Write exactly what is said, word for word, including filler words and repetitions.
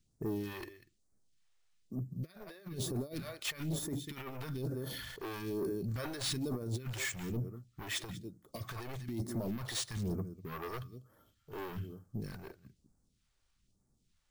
E, Ben de mesela kendi sektörümde de e, ben de seninle benzer düşünüyorum. İşte, işte akademik bir eğitim almak istemiyorum bu arada. E, Yani